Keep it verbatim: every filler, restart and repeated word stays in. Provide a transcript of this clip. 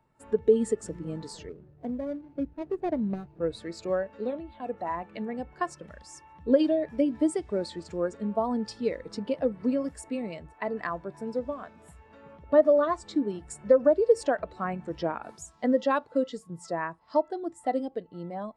It's the basics of the industry. And then they practice at a mock grocery store, learning how to bag and ring up customers. Later, they visit grocery stores and volunteer to get a real experience at an Albertsons or Vons. By the last two weeks, they're ready to start applying for jobs, and the job coaches and staff help them with setting up an email